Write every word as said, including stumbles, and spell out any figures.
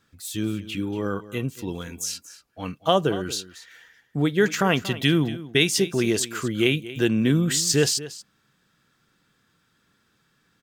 exude your influence on others, what you're trying to do basically is create the new system